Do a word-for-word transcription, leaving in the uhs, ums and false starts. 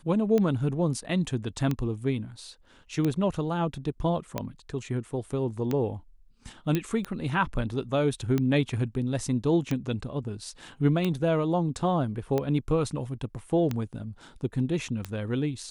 When a woman had once entered the temple of Venus, she was not allowed to depart from it till she had fulfilled the law, and it frequently happened that those to whom nature had been less indulgent than to others remained there a long time before any person offered to perform with them the condition of their release.